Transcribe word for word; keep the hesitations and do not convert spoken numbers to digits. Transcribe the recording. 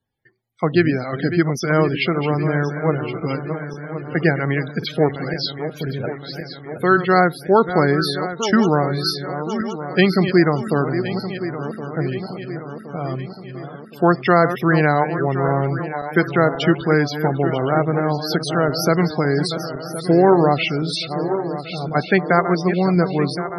I'll give you that. Okay, people say, oh, they should have run there, whatever. But again, I mean, it's four plays. Third drive, four plays, two runs, incomplete on third and I mean, um, fourth drive, three and out, one run. Fifth drive, two plays, fumble by Ravenel. Sixth drive, seven plays, four rushes. Um, I think that was the one that was